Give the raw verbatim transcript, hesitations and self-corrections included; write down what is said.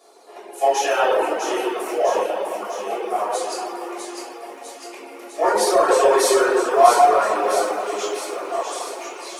Functionality for changing the form of the power system. Morningstar has always served as a broad variety of applications for our power solutions.